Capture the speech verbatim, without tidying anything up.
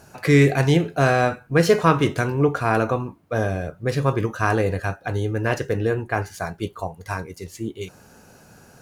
คืออันนี้เอ่อไม่ใช่ความผิดทั้งลูกค้าแล้วก็เอ่อไม่ใช่ความผิดลูกค้าเลยนะครับอันนี้มันน่าจะเป็นเรื่องการสื่อสารผิดของทางเอเจนซีเอง